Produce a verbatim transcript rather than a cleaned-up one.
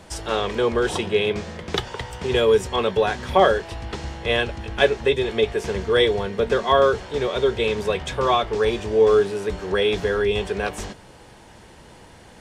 um, No Mercy game, you know, is on a black heart, and I don't, they didn't make this in a gray one, but there are, you know, other games like Turok Rage Wars is a gray variant, and that's